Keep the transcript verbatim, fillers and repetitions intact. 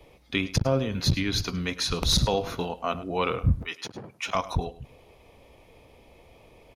The Italians used a mix of sulfur and water with charcoal.